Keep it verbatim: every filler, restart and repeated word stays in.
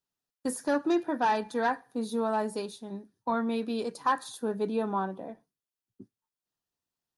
The scope may provide direct visualization or may be attached to a video monitor.